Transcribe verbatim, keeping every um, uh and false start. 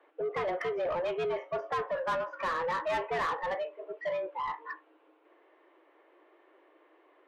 In tale occasione viene spostato il vano scala e alterata la distribuzione interna.